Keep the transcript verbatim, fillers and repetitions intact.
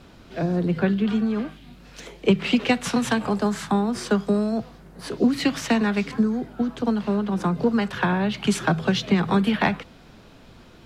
euh, l'école du Lignon. Et puis quatre cent cinquante enfants seront ou sur scène avec nous ou tourneront dans un court-métrage qui sera projeté en direct